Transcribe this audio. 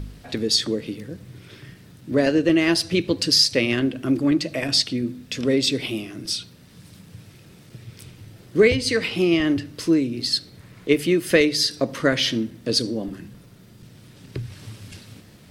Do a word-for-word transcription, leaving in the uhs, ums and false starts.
activists who are here. Rather than ask people to stand, I'm going to ask you to raise your hands. Raise your hand, please, if you face oppression as a woman.